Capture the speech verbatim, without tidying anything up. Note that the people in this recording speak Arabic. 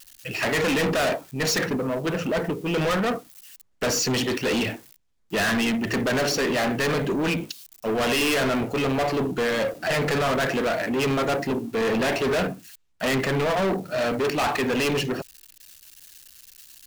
الحاجات اللي انت نفسك تبقى موجوده في الاكل كل مره بس مش بتلاقيها. يعني بتبقى نفس يعني دايما تقول هو ليه انا كل ما اطلب ايا كان نوع الاكل بقى، ليه ما اطلب الاكل ده ايا كان نوعه بيطلع كده، ليه مش بيحط